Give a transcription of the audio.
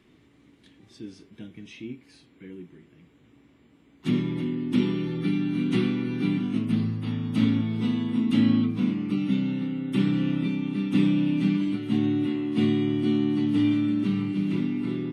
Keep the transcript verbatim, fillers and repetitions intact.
This is Duncan Sheik's Barely Breathing.